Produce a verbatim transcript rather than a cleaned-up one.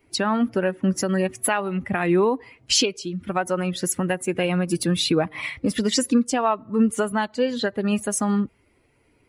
które funkcjonuje w całym kraju w sieci prowadzonej przez Fundację Dajemy Dzieciom Siłę. Więc przede wszystkim chciałabym zaznaczyć, że te miejsca są